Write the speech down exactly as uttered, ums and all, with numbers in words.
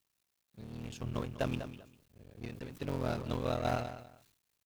esos noventa mil. Evidentemente no me va, no me va a dar